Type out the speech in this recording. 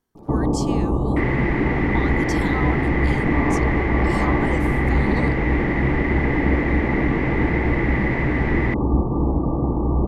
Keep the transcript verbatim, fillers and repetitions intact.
or two on the town and how I felt.